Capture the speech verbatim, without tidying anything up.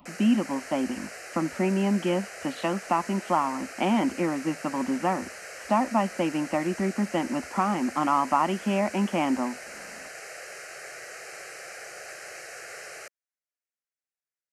Beatable savings, from premium gifts to show-stopping flowers and irresistible desserts. Start by saving thirty-three percent with Prime on all body care and candles.